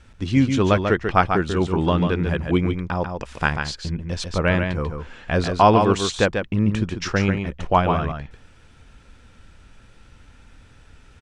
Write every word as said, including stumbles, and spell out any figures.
The huge electric placards over London had winged out the facts in Esperanto as Oliver stepped into the train at twilight.